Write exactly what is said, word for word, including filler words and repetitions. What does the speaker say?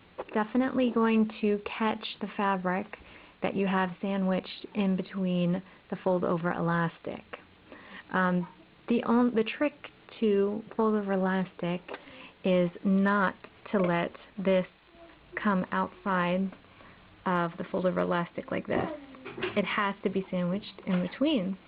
definitely going to catch the fabric that you have sandwiched in between the fold over elastic. Um, the, on, the trick to fold over elastic is not to let this come outside of the fold over elastic like this. It has to be sandwiched in between.